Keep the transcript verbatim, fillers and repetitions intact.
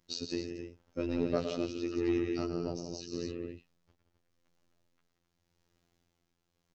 University, earning a bachelor's degree and a master's degree.